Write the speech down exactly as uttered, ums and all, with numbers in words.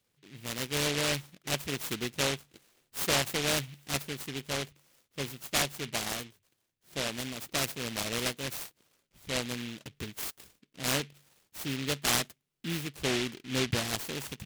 vinegar away after it's to be cold, sauce away after it's to be cold, because it stops your dog forming, especially in water like this, forming a beast, alright? So you can get that, use a code, no brasses,